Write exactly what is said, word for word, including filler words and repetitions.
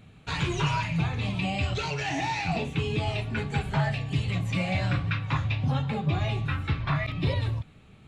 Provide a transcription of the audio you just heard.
Burn in hell. Go to hell. Pussy ass niggas ought to eat and tell. Pump the brakes.